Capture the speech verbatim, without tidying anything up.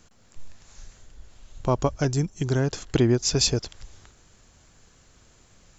папа один играет в привет сосед